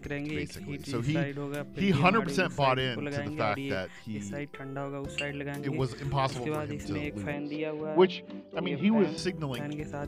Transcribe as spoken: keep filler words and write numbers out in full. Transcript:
basically. So he he one hundred percent bought in to the fact that he it was impossible for him to lose. Which, I mean, he was signaling